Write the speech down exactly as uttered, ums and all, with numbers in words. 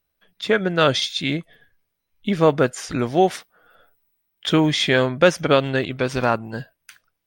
ciemności i wobec lwów czuł się bezbronny i bezradny.